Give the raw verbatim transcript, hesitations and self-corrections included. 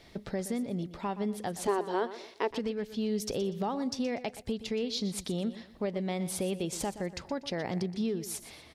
a prison in the province of Sabha after they refused a volunteer expatriation scheme where the men say they suffered torture and abuse.